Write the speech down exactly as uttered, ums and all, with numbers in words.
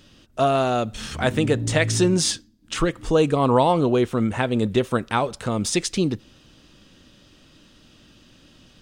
Uh, I think a Texans trick play gone wrong away from having a different outcome. sixteen to